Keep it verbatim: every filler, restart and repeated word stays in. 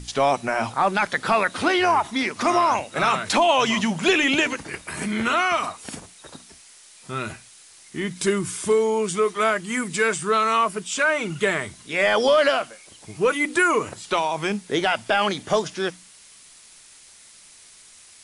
Start now. I'll knock the color clean off you. Come on. And I'll tar you, you lily-livered... Enough! Huh. You two fools look like you've just run off a chain gang. Yeah, what of it? What are you doing? Starving. They got bounty posters.